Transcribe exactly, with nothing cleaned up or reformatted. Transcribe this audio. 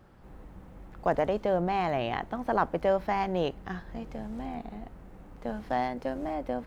กว่าจะได้เจอแม่อะไรเงี้ยต้องสลับไปเจอแฟนอีกอ่ะให้เจอแม่เจอแฟนเจอแม่เจอ